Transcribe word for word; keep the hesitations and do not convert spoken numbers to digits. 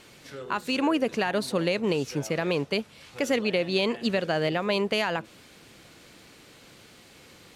Afirmo y declaro solemne y sinceramente que serviré bien y verdaderamente a la